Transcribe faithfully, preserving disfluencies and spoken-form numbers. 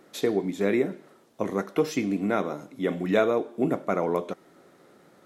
seua misèria, el rector s'indignava i amullava una paraulota.